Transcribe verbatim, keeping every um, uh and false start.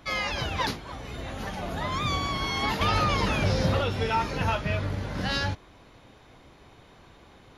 Hello, sweetheart. Can I help you? Uh